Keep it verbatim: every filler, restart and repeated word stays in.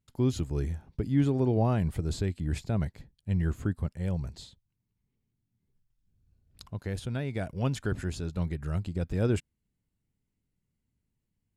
exclusively, but use a little wine for the sake of your stomach and your frequent ailments. Okay, so now you got one scripture says don't get drunk. You got the other